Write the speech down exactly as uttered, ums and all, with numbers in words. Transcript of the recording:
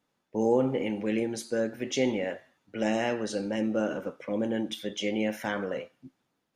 Born in Williamsburg, Virginia, Blair was a member of a prominent Virginia family.